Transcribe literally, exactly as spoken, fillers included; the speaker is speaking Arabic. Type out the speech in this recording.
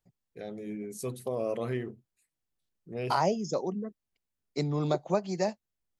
يعني صدفة رهيبة. ماشي. عايز اقول لك انه المكواجي ده